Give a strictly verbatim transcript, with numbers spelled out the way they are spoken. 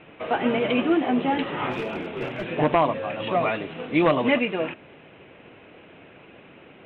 فإن يعيدون أم جاز؟ مطالب هذا أبو علي. إي والله. نبي دور.